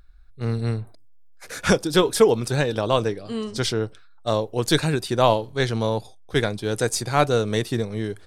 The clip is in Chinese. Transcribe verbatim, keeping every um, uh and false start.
嗯嗯，就就其实我们昨天也聊到那个，嗯、就是呃，我最开始提到为什么会感觉在其他的媒体领域